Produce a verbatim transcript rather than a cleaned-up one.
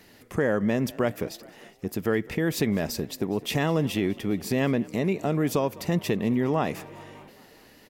Prayer, Men's Breakfast. It's a very piercing message that will challenge you to examine any unresolved tension in your life.